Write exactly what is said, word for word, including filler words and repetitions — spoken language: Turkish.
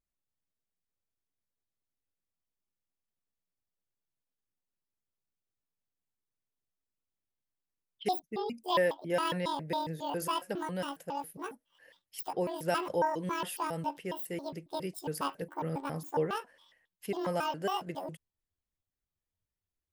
Kesinlikle yani benziyor. Özellikle manuel tarafına. İşte o yüzden onlar şu anda piyasaya girdikleri için özellikle koronadan sonra firmalarda bir de